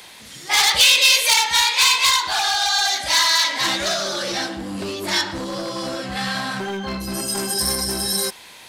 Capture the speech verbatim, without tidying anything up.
lakini sema neno moja na roho yangu itapona.